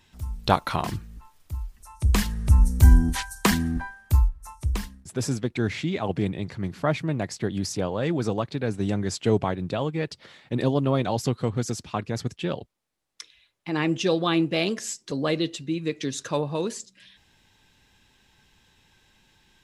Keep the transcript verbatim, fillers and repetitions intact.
dot com. This is Victor Shi. I'll be an incoming freshman next year at U C L A, was elected as the youngest Joe Biden delegate in Illinois, and also co-hosts this podcast with Jill. And I'm Jill Wine-Banks, delighted to be Victor's co-host.